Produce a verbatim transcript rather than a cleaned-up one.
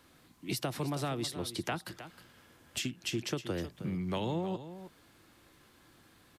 istá forma závislosti, tak? Či, či čo to je? No,